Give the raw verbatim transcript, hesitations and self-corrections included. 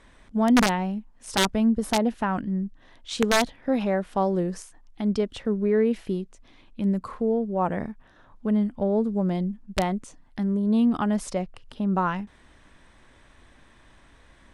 One day, stopping beside a fountain, she let her hair fall loose and dipped her weary feet in the cool water when an old woman, bent and leaning on a stick, came by.